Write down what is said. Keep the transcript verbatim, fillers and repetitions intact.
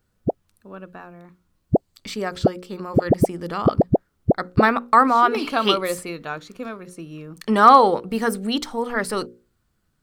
What about her? She actually came over to see the dog. Our, my, our mom She didn't come hates... over to see the dog. She came over to see you. No, because we told her. So